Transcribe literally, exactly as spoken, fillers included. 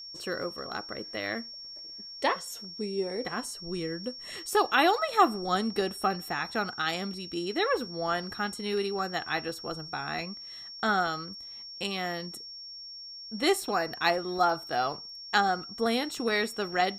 culture overlap right there. That's weird. That's weird. So I only have one good fun fact on IMDb. There was one continuity one that I just wasn't buying. Um, and this one I love, though. Um, Blanche wears the red